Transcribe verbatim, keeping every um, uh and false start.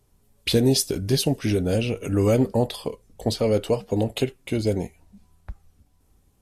Pianiste dès son plus jeune âge, Loane entre conservatoire pendant quelques années.